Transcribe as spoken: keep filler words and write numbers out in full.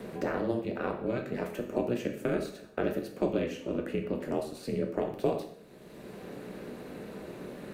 download your artwork, you have to publish it first, and if it's published, other people can also see your prompt. But